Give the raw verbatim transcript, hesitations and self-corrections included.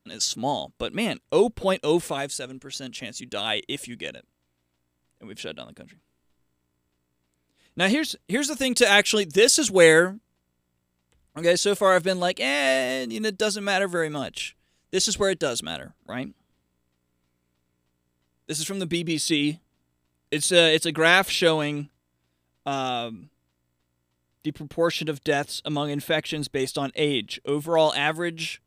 It's small, but man, zero point zero five seven percent chance you die if you get it. And we've shut down the country. Now, here's here's the thing to actually, this is where, okay, so far I've been like, eh, you know, it doesn't matter very much. This is where it does matter, right? This is from the B B C. It's a, it's a graph showing um, the proportion of deaths among infections based on age. Overall average